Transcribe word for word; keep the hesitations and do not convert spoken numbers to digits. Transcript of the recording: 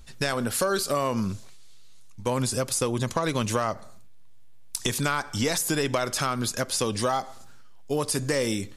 Now, in the first um bonus episode, which I'm probably going to drop, if not yesterday by the time this episode dropped, or today,